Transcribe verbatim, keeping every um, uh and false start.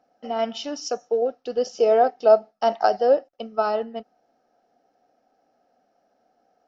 financial support to the Sierra Club and other environmental